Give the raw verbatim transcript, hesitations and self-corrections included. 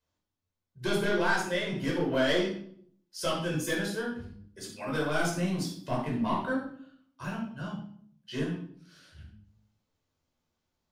Does their last name give away something sinister? Is one of their last names fucking Mocker? I don't know. Jim?